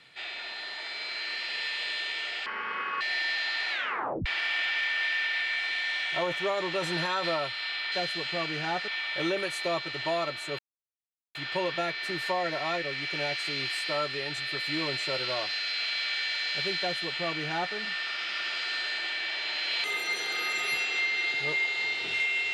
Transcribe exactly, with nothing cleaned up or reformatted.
Our throttle doesn't have a, that's what probably happened, a limit stop at the bottom, so if you pull it back too far to idle, you can actually starve the engine for fuel and shut it off. I think that's what probably happened. Nope.